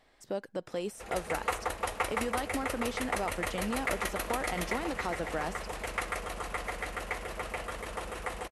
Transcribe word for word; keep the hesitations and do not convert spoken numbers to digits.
Facebook, The Place of Rest. If you'd like more information about Virginia or to support and join the cause of rest,